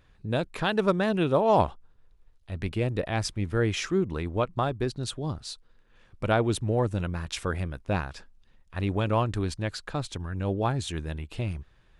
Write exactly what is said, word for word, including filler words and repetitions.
not kind of a man at all, and began to ask me very shrewdly what my business was. But I was more than a match for him at that, and he went on to his next customer no wiser than he came.